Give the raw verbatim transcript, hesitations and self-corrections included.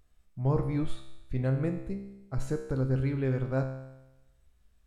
Morbius finalmente acepta la terrible verdad.